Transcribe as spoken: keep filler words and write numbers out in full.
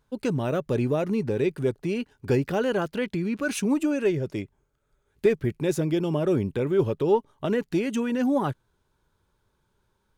કે મારા પરિવારની દરેક વ્યક્તિ ગઈકાલે રાત્રે ટીવી પર શું જોઈ રહી હતી. તે ફિટનેસ અંગેનો મારો ઇન્ટરવ્યૂ હતો અને તે જોઈને હું આ